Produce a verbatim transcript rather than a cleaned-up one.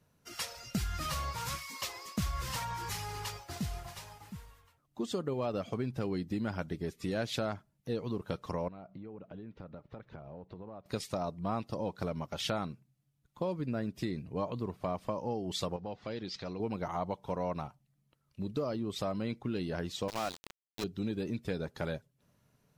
ku soo dhawaada xubinta weydiimaha dhageystayaasha ee cudurka corona iyo warcelinta dhakhtarka oo toddobaad kasta aad maanta oo kala maqashaan. covid nineteen waa cudur faafa oo uu sababo fayraska lagu magacaabo corona. muddo ayuu saameyn ku leeyahay Soomaaliya iyo dunida inteeda kale.